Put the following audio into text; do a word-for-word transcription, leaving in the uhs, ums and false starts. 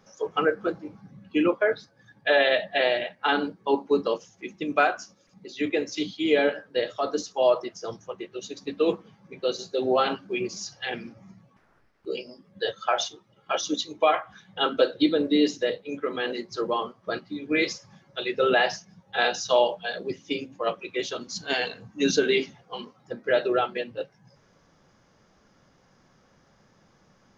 four hundred twenty kilohertz uh, uh, and output of fifteen watts. As you can see here, the hot spot is on forty-two sixty-two because it's the one who is um, doing the hard, hard switching part. Um, but even this, the increment is around twenty degrees, a little less. Uh, so uh, we think for applications uh, usually on temperature ambient that